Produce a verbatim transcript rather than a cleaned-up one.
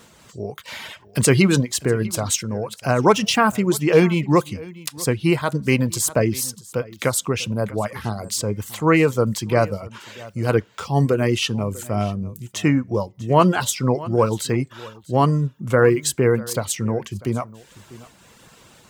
walk. And so he was an experienced astronaut. Uh, Roger Chaffee was the only rookie, so he hadn't been into space, but Gus Grisham and Ed White had. So the three of them together, you had a combination of um, two, well, one astronaut royalty, one very experienced astronaut who'd been up